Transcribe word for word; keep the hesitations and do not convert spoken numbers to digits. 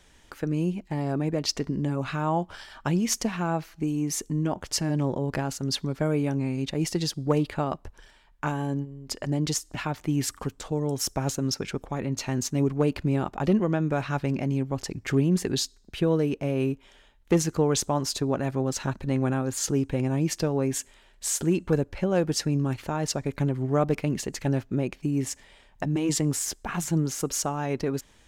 for me. Uh, maybe I just didn't know how. I used to have these nocturnal orgasms from a very young age. I used to just wake up and and then just have these clitoral spasms, which were quite intense, and they would wake me up. I didn't remember having any erotic dreams. It was purely a physical response to whatever was happening when I was sleeping. And I used to always sleep with a pillow between my thighs so I could kind of rub against it to kind of make these amazing spasms subside. It was